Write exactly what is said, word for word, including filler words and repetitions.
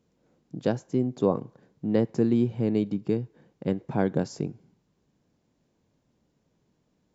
Justin Zhuang Natalie Hennedige and Parga Singh